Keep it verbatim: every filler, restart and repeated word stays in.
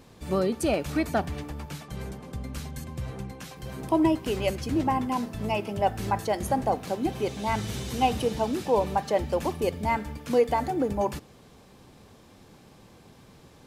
với trẻ khuyết tật. Hôm nay kỷ niệm chín mươi ba năm ngày thành lập Mặt trận Dân tộc Thống nhất Việt Nam, ngày truyền thống của Mặt trận Tổ quốc Việt Nam mười tám tháng mười một